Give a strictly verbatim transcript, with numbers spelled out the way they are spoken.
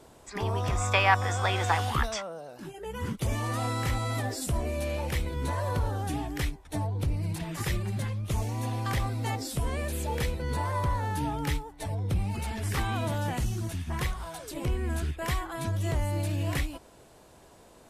It means we can stay up as late as I want.